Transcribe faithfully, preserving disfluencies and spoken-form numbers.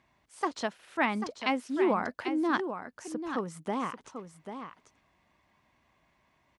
Such a friend Such a as friend you are could not, you are, could suppose, not that. suppose that.